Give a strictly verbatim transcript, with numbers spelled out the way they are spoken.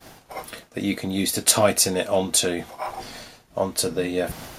that you can use to tighten it onto onto the uh,